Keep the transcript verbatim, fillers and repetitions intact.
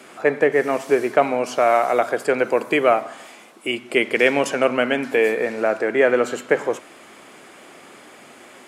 Gente que nos dedicamos a, a la gestión deportiva y que creemos enormemente en la teoría de los espejos.